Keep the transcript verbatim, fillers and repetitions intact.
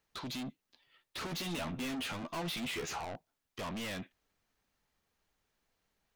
凸筋，凸筋两边呈凹形血槽，表面